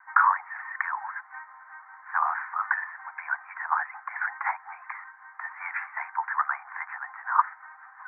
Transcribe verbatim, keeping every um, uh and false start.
kinds of skills. So our focus would be on utilising different techniques to see if she's able to remain vigilant enough.